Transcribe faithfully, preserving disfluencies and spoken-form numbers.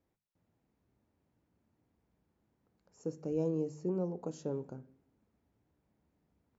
состояние сына лукашенко